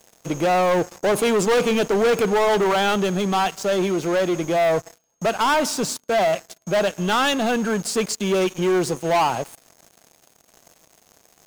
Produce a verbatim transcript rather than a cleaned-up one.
to go. Or if he was looking at the wicked world around him, he might say he was ready to go. But I suspect that at nine hundred sixty-eight years of life,